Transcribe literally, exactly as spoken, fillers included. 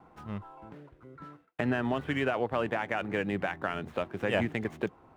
Hmm. And then once we do that, we'll probably back out and get a new background and stuff, because I yeah. do think it's the